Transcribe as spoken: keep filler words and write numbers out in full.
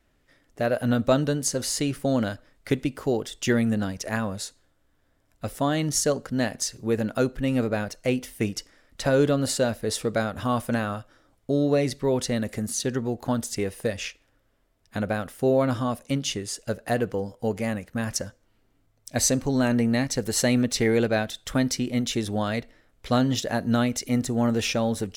that an abundance of sea fauna could be caught during the night hours. A fine silk net with an opening of about eight feet, towed on the surface for about half an hour, always brought in a considerable quantity of fish, and about four and a half inches of edible organic matter. A simple landing net of the same material, about twenty inches wide, plunged at night into one of the shoals of